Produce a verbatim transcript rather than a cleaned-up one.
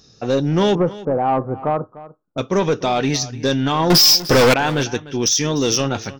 de no obstarà els acords aprovatoris de nous programes d'actuació en la zona afectada.